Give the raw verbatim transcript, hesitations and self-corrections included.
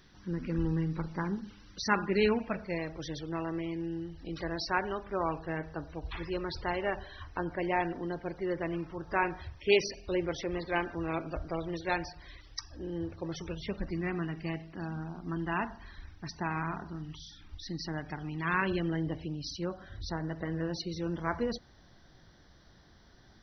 en aquest moment. Per tant, sap greu perquè doncs, és un element interessant, no? Però el que tampoc podíem estar era encallant una partida tan important, que és la inversió més gran, una de les més grans com a subvenció que tindrem en aquest eh, mandat, està doncs, sense determinar i amb la indefinició. S'han de prendre decisions ràpides.